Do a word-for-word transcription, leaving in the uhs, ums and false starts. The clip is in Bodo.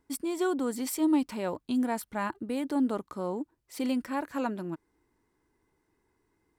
जिस्निजौ द'जिसे मायथाइयाव इंराजफ्रा बे दन्दरखौ सिलिंखार खालामदोंमोन।